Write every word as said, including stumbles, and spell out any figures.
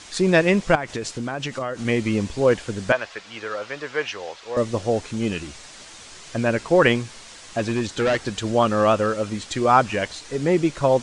seeing that in practice the magic art may be employed for the benefit either of individuals or of the whole community, and that according as it is directed to one or other of these two objects, it may be called